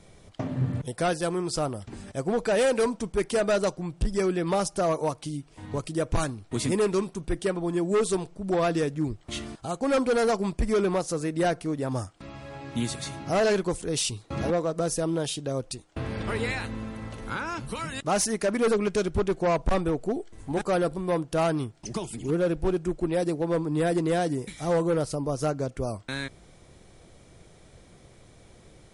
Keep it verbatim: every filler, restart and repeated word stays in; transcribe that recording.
Ni kazi ya muhimu sana. E, kumbuka yeye ndio mtu pekee ambaye anaweza kumpiga yule master wa ki, wa Kijapani. Yeye ndio mtu pekee ambaye mwenye uwezo mkubwa wa hali ya juu. Hakuna mtu anaweza kumpiga yule master zaidi yake huyo jamaa. Hala kitu fresh. Alikuwa basi hamna shida yote. Basi kabidi waweze kuleta ripoti kwa wapambe huku. Kumbuka wale wapambe wa mtaani. Yule ripoti tu kuniaje kwamba niaje niaje au wao wanasambazaga tu hao.